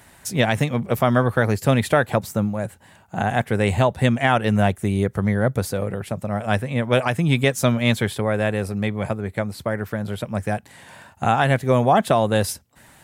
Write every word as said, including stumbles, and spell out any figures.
Yeah, I think if I remember correctly, Tony Stark helps them with uh, after they help him out in like the premiere episode or something. Or I think, you know, but I think you get some answers to where that is, and maybe how they become the Spider Friends or something like that. Uh, I'd have to go and watch all of this.